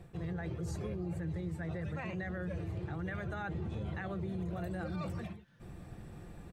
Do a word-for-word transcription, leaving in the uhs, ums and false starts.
in like with schools and things like that, but right. I never, I never thought I would be one of them.